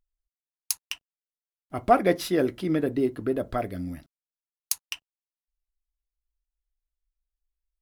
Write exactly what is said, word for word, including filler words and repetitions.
Apar gachiel kimedo adek bedo apar gang'wen.